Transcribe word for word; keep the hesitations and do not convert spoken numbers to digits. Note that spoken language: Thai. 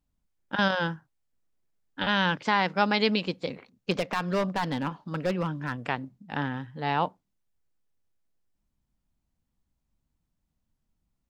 อ่าอ่าใช่ก็ไม่ได้มีกิจกิจกรรมร่วมกันอ่ะเนาะมันก็อยู่ห่างๆกันอ่าแล้ว